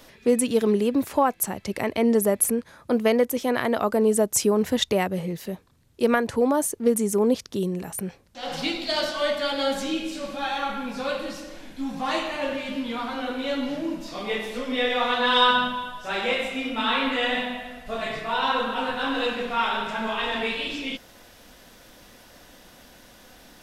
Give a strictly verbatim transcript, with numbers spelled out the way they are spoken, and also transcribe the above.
will sie ihrem Leben vorzeitig ein Ende setzen und wendet sich an eine Organisation für Sterbehilfe. Ihr Mann Thomas will sie so nicht gehen lassen. Statt Hitlers Euthanasie zu vererben, solltest du weiterleben, Johanna, mehr Mut. Komm jetzt zu mir, Johanna, sei jetzt die meine. Von der Qual und allen anderen Gefahren kann nur einer wie ich nicht.